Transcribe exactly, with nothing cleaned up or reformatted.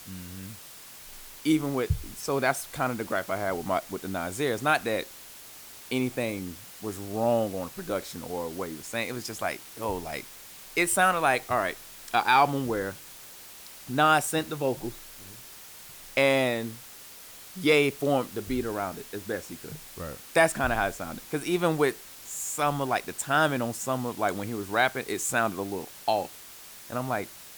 Mm-hmm. Even with, so that's kind of the gripe I had with my with the Nasir. It's not that anything was wrong on production or what he was saying. It was just like, oh, like, it sounded like, all right, an album where Nas sent the vocals mm-hmm. and Ye formed the beat around it as best he could. Right. That's kind of how it sounded. Because even with some of, like, the timing on some of, like, when he was rapping, it sounded a little off. And I'm like,